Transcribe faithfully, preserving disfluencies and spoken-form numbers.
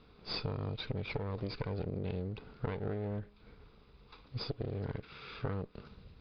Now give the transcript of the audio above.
So just make sure all these guys are named right rear. This will be right front.